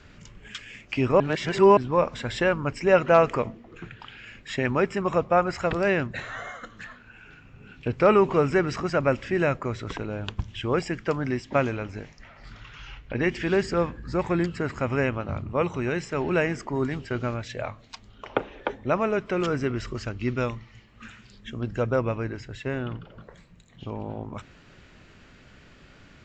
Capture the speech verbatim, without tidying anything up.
כי רוב משהו שהשם מצליח דרכו. שהם מועצים בכל פעם את חבריהם. ותולו כל זה בזכות הבעל תפילה הכוסו שלהם. שהוא עוסק תמיד להספלל על זה. על ידי תפילה סוף זוכו למצוא את חבריהם הנ"ל. והולכו יועסו אולי יזכו למצוא גם השאר. למה לא תולו את זה בזכות הגיבר? שהוא מתגבר בעבודת השם. שהוא...